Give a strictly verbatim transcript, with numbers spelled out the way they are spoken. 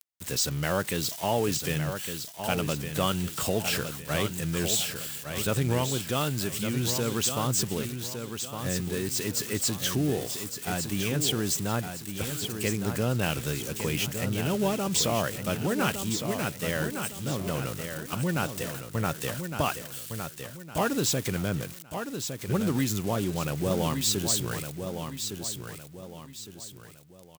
this. America's always been America's kind of a gun culture, kind of a right? Gun and there's, culture, right? there's nothing wrong with guns if used uh, responsibly. Used, uh, responsibly. And it's it's it's a tool. It's, it's, it's uh, the tool. answer is not uh, the answer getting is the gun out of the equation. And you know what? I'm sorry, but we're not we're not there. No, no, no, no. We're not there. We're not there. But we're not there. Part of the Second Amendment. Part of the Second. One of the reasons why you want a well-armed citizenry. Well-armed citizenry.